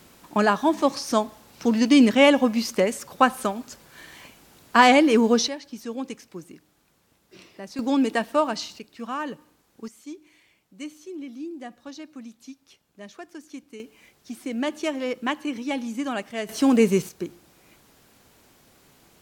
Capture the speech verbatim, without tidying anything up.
en la renforçant pour lui donner une réelle robustesse croissante à elle et aux recherches qui seront exposées. La seconde métaphore architecturale aussi dessine les lignes d'un projet politique, d'un choix de société qui s'est matérialisé dans la création des E S P.